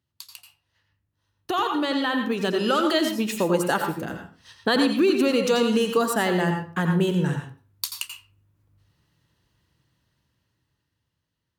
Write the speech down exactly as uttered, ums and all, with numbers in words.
Third Mainland Bridge na the longest bridge for West Africa. Na the bridge where they join Lagos Island and mainland.